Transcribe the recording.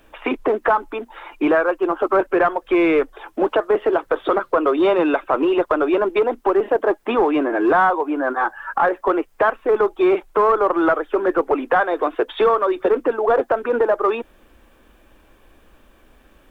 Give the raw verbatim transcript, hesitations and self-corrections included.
existen camping, y la verdad que nosotros esperamos que muchas veces las personas cuando vienen, las familias cuando vienen, vienen por ese atractivo, vienen al lago, vienen a, a desconectarse de lo que es toda la región metropolitana de Concepción o diferentes lugares también de la provincia.